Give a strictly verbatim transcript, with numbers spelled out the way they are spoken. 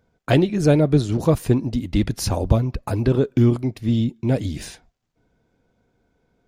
Einige seiner Besucher finden die Idee bezaubernd, andere irgendwie naiv.